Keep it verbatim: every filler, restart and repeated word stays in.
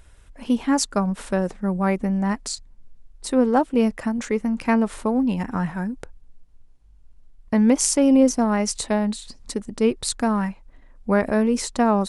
He has gone further away than that, to a lovelier country than California, I hope." And Miss Celia's eyes turned to the deep sky, where early stars